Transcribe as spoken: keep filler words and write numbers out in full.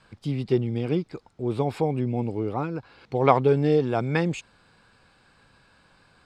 activité numérique aux enfants du monde rural pour leur donner la même